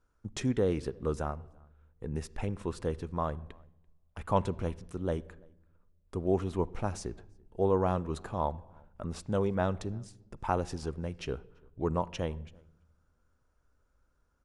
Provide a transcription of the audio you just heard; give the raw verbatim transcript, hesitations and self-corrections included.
Two days at Lausanne, in this painful state of mind, I contemplated the lake. The waters were placid, all around was calm, and the snowy mountains, the palaces of nature, were not changed.